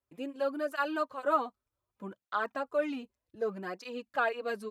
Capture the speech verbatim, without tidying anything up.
उमेदीन लग्न जाल्लों खरों, पूण आतां कळ्ळी लग्नाची ही काळी बाजू.